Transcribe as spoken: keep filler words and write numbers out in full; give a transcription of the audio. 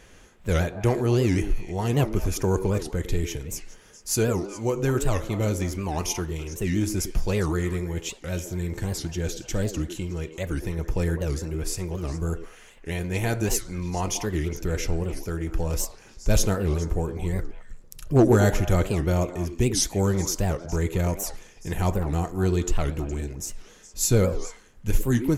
that don't really line up with historical expectations. So what they were talking about is these monster games. They use this player rating, which, as the name kind of suggests, it tries to accumulate everything a player does into a single number. And they had this monster game threshold of thirty plus. That's not really important here. What we're actually talking about is big scoring and stat breakouts and how they're not really tied to wins. So the frequency